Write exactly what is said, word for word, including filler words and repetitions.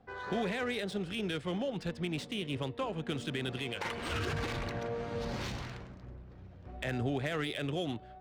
Hoe Harry en zijn vrienden vermomd het ministerie van Toverkunsten binnendringen. En hoe Harry en Ron